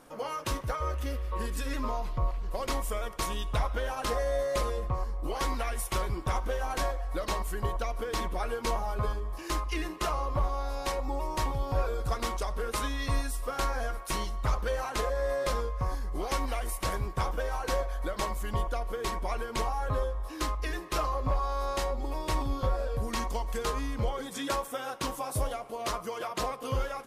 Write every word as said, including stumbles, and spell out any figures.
Walkie-talkie, il dit moi, on nous fait petit taper aller. One night stand, taper aller. Le monde finit taper, il parle moi aller. Intamamou, quand nous taper si faire petit taper aller. One night stand, taper aller. Le monde finit taper, il parle moi aller. Intamamou, pour lui croquer, moi il dit en fait, de toute façon y'a pas avion, y'a pas de